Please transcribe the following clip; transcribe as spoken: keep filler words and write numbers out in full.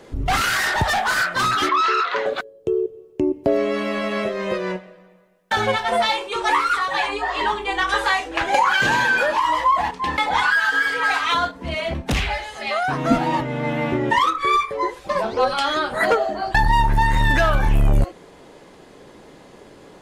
Nakaside view kasi siya, kaya yung ilong niya nakaside view. And I found her outfit. Go!